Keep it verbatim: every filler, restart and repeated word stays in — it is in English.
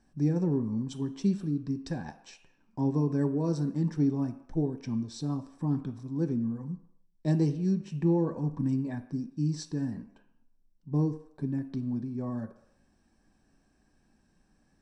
The other rooms were chiefly detached, although there was an entry-like porch on the south front of the living room and a huge door opening at the east end, both connecting with the yard.